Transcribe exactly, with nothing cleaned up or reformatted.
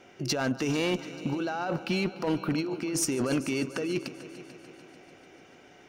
जानते हैं गुलाब की पंखुड़ियों के सेवन के तरीके।